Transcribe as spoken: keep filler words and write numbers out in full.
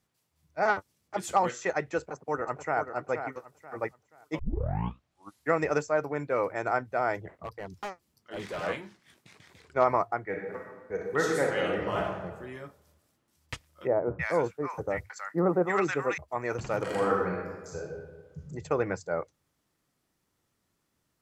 Ah, I'm, oh shit! I just passed the border. I'm trapped. I'm like, you, I'm like, you're on the other side of the window, and I'm dying here. Okay, I'm. Are you dying? No, I'm. I'm good. Good. Where's you guys going? For you? Yeah. It was, yeah, oh, thanks for that. You were literally, you were literally just like, on the other side of the border, and you totally missed out.